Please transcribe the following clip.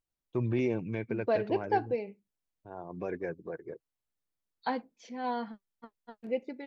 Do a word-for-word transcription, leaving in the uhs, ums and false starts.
तुम भी, मेरे को लगता है बरगद तुम्हारे। का पेड़? हाँ, बरगद बरगद। अच्छा, हाँ, बरगद के पेड़